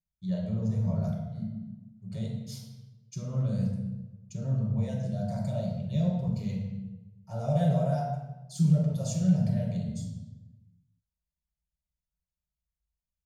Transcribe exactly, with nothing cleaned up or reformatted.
y ya yo los dejo hablar, ¿ok? Yo no les, yo no los voy a tirar cáscara de guineo porque a la hora de la hora sus reputaciones las crean ellos.